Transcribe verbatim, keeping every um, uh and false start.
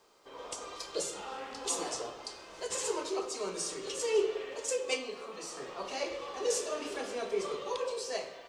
Listen, listen, Maxwell. Let's say someone came up to you on the street. Let's say, let's say Ben Yehuda Street, okay? And this is going to be friends with me on Facebook. What would you say?